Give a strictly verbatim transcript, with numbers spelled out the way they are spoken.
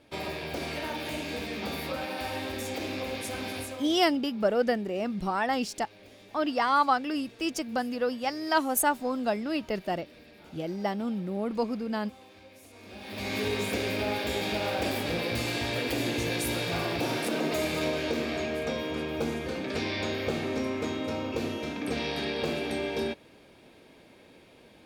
ಈ ಅಂಗ್ಡಿಗ್ ಬರೋದಂದ್ರೆ ಭಾಳ ಇಷ್ಟ. ಅವ್ರು ಯಾವಾಗ್ಲೂ ಇತ್ತೀಚಿಗ್ ಬಂದಿರೋ ಎಲ್ಲ ಹೊಸ ಫೋನ್‌ಗಳ್ನೂ ಇಟ್ಟಿರ್ತಾರೆ. ಎಲ್ಲನೂ ನೋಡ್ಬಹುದು ನಾನ್.